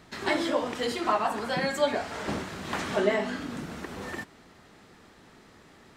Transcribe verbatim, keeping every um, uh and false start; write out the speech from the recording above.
哎呦，腾讯爸爸怎么在这儿坐着？好累啊。